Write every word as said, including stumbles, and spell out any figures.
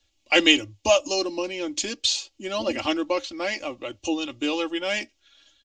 I made a buttload of money on tips, you know, like a hundred bucks a night. I'd, I'd pull in a bill every night.